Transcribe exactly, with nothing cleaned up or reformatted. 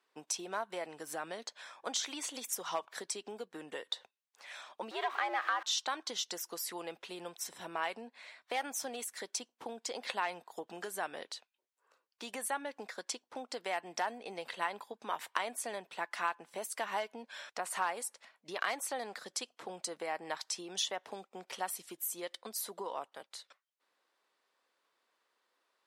Thema werden gesammelt und schließlich zu Hauptkritiken gebündelt. Um jedoch eine Art Stammtischdiskussion im Plenum zu vermeiden, werden zunächst Kritikpunkte in Kleingruppen gesammelt. Die gesammelten Kritikpunkte werden dann in den Kleingruppen auf einzelnen Plakaten festgehalten, das heißt, die einzelnen Kritikpunkte werden nach Themenschwerpunkten klassifiziert und zugeordnet.